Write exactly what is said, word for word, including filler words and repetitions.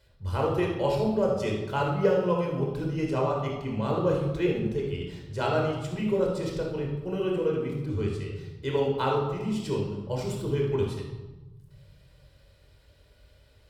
ভারতের অসম রাজ্যের কার্বি আংলংয়ের মধ্য দিয়ে যাওয়া একটি মালবাহী ট্রেন থেকে জ্বালানি চুরি করার চেষ্টা করে পনেরো জনের মৃত্যু হয়েছে এবং আরও তিরিশ জন অসুস্থ হয়ে পড়েছে।